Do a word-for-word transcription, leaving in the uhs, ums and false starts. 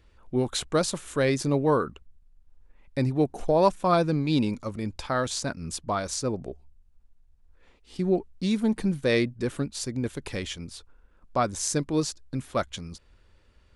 will express a phrase in a word, and he will qualify the meaning of an entire sentence by a syllable. He will even convey different significations by the simplest inflections.